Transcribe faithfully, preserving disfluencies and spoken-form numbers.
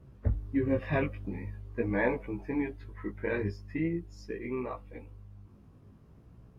"You have helped me." The man continued to prepare his tea, saying nothing.